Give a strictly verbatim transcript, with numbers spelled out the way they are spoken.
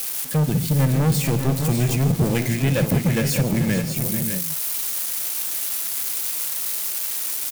de finalement sur d'autres mesures pour réguler la population humaine.